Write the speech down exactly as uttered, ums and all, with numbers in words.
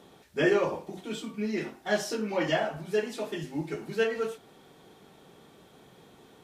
D'ailleurs, pour te soutenir, un seul moyen, vous allez sur Facebook, vous avez votre